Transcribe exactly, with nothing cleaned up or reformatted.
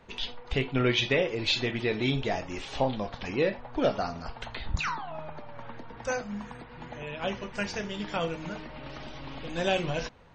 Teknolojide erişilebilirliğin geldiği son noktayı burada anlattık. Da, e, iPod Touch'ta menü kavramında neler var?